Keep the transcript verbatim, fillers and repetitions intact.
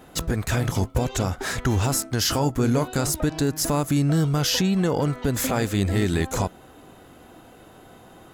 Ich bin kein Roboter, du hast ne Schraube locker, bitte zwar wie ne Maschine und bin fly wie ein Helikopter.